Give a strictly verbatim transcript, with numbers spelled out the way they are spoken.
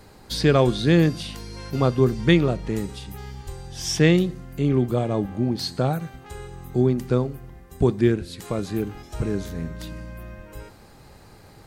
ser ausente, uma dor bem latente, sem em lugar algum estar, ou então poder se fazer presente.